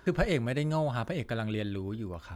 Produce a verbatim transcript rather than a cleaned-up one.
คือพระเอกไม่ได้โง่ฮะพระเอกกำลังเรียนรู้อยู่อะครับ